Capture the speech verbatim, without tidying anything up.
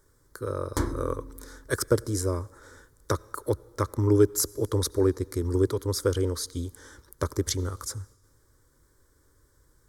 expertíza, tak, o, tak mluvit o tom s politiky, mluvit o tom s veřejností, tak ty přímé akce.